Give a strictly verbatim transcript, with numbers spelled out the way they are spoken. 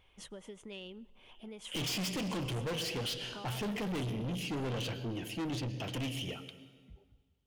Existen controversias acerca del inicio de las acuñaciones en Patricia.